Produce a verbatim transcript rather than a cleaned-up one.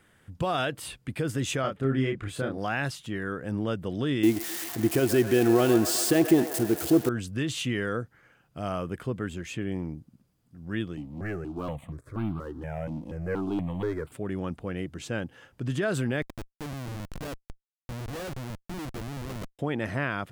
But because they shot thirty-eight percent last year and led the league, and because they've been running second to the Clippers this year, uh, the Clippers are shooting really, really well from three right now, and, and they're leading the league at forty-one point eight percent. But the Jazz are next. Point and a half.